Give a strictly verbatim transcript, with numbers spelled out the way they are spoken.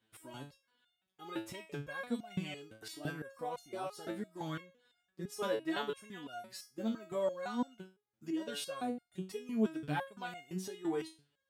front. I'm going to take the back of my hand, slide it across the outside of your groin, then slide it down between your legs. Then I'm going to go around the other side, continue with the back of my hand inside your waist,